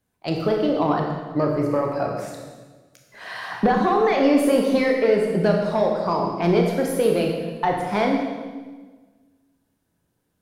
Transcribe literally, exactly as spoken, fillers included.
and clicking on Murfreesboro Post. The home that you see here is the Polk home, and it's receiving a ten